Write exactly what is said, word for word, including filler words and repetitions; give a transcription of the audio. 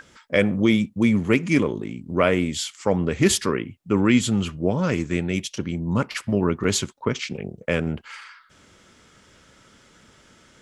And we we regularly raise from the history the reasons why there needs to be much more aggressive questioning and